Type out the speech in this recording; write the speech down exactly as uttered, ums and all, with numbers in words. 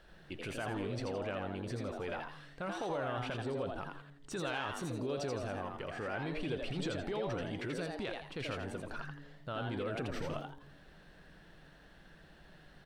只在乎赢球这样的明星的回答。但是后边呢，山姆就问他，近来啊，字母哥接受采访表示 M V P 的评选标准一直在变，这事儿你怎么看？那恩比德是这么说的。